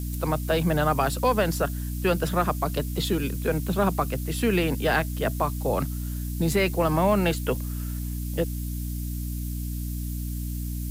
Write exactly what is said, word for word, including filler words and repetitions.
ottamatta ihminen avaisi ovensa, työntäisi rahapaketti, syli, työntäisi rahapaketti syliin ja äkkiä pakoon. Niin se ei kuulemma onnistu.